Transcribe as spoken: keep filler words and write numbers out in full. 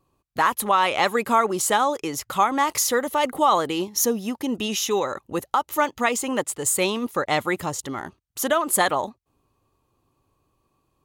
That's why every car we sell is CarMax certified quality, so you can be sure with upfront pricing that's the same for every customer. So don't settle.